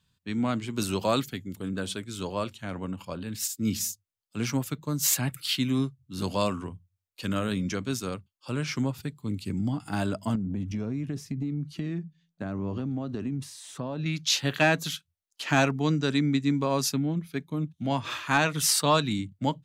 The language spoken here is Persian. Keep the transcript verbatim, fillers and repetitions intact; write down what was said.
ما همیشه به زغال فکر میکنیم، در صورتی که زغال کربن خالص نیست. حالا شما فکر کن صد کیلو زغال رو کنار اینجا بذار. حالا شما فکر کن که ما الان به جایی رسیدیم که در واقع ما داریم سالی چقدر کربن داریم میدیم به آسمون. فکر کن ما هر سالی ما